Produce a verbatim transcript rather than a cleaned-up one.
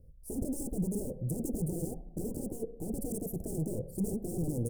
సంప్రదాయ పద్ధతిలో జ్యోతి ప్రజ్వలన యువకులకు కంటి చేరిక సత్కారంతో శుభం ప్రారంభమైంది.